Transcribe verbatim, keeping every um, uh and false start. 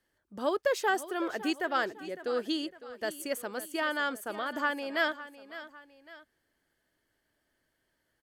भौतशास्त्रम् अधीतवान् यतो हि तस्य समस्यानां समाधानेन